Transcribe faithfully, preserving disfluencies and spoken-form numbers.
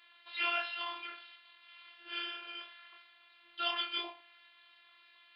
sur la sangle, dans le dos.